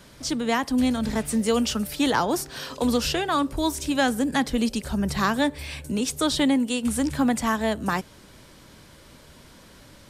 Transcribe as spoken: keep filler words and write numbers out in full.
Bewertungen und Rezensionen schon viel aus. Umso schöner und positiver sind natürlich die Kommentare. Nicht so schön hingegen sind Kommentare meist